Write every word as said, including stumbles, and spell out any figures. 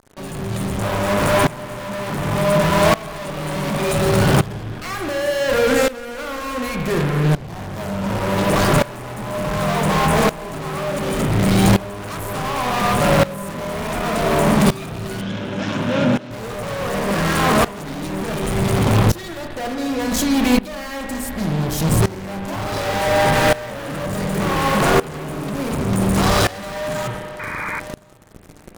She began to speak. She said,